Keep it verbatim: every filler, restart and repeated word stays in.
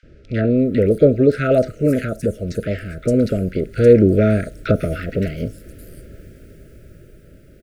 งั้นเดี๋ยวรบกวนคุณลูกค้ารอสักครู่นะครับเดี๋ยวผมจะไปหากล้องวงจรปิดเพื่อให้รู้ว่ากระเป๋าหายไปไหน